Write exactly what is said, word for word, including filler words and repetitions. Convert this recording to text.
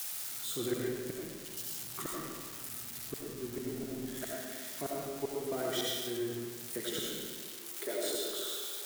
So they're five point five extra cat six.